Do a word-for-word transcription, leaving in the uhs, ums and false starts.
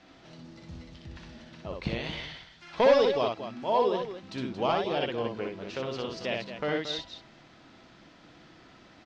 Okay. Holy guacamole! Dude, why you gotta go and break my Chozo stacked perch?